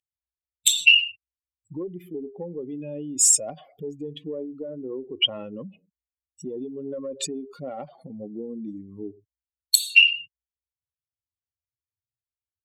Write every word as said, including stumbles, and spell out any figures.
Godfrey Lukongo Binayisa, Pulezidenti wa Uganda owokutaano, yali munnamateeka omugundiivu.